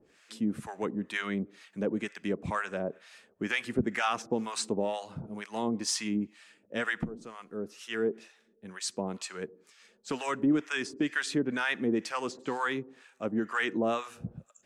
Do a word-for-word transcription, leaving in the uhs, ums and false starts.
Thank you for what you're doing and that we get to be a part of that. We thank you for the gospel most of all, and we long to see every person on earth hear it and respond to it. So Lord, be with the speakers here tonight. May they tell a story of your great love